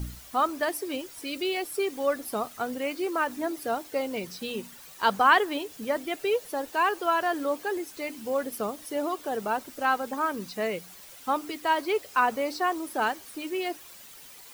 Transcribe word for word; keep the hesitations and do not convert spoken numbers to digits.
हम दसवीं C B S E बोर्डसँ अंग्रेजी माध्यमसँ कयने छी आ बारहवीं यद्यपि सरकार द्वारा लोकल स्टेट बोर्डसँ सेहो करबाक प्रावधान छै। हम पिताजीक आदेशानुसार सी बी एस